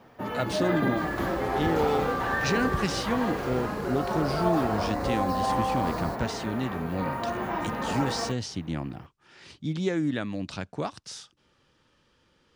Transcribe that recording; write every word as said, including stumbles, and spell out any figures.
Absolument. Et euh, j'ai l'impression, euh, l'autre jour, j'étais en discussion avec un passionné de montres, et Dieu sait s'il y en a. Il y a eu la montre à quartz,